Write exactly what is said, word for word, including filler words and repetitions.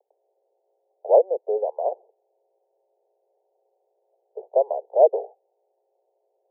¿Cuál me pega más? Está manchado.